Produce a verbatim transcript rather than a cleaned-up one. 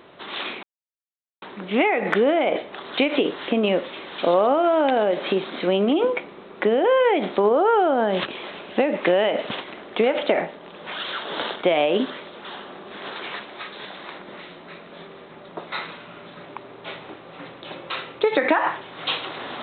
Very good. Jiffy, can you... Oh, is he swinging? Good boy. Very good. Drifter, stay. Drifter, come.